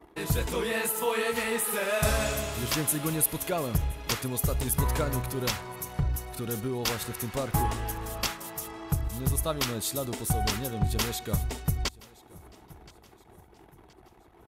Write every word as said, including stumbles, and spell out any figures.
że to jest twoje miejsce. Już więcej go nie spotkałem po tym ostatnim spotkaniu, które, które było właśnie w tym parku. Nie zostawił nawet śladu po sobie, nie wiem gdzie mieszka.